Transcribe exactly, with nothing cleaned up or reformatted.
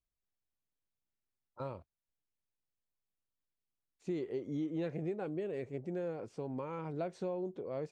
Ah, sí, eh, y, y en Argentina también, en Argentina son más laxos aún, a veces